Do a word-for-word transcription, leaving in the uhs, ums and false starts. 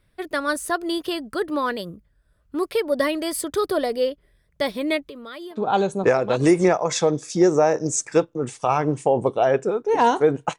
तव्हां सभिनी खे गुड मॉर्निंग। मूंखे ॿुधाईंदे सुठो थो लॻे त हिन टिमाहीअ Ja, da liegen ja auch schon vier Seiten Skript mit Fragen vorbereitet. Ja. Ich bin